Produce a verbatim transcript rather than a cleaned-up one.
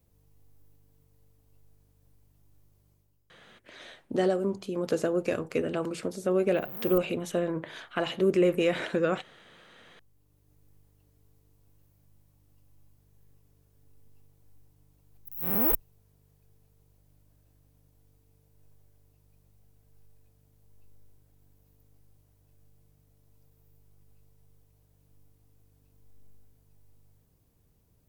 ده لو انتي متزوجة او كده، لو مش متزوجة لا تروحي مثلا على حدود ليبيا.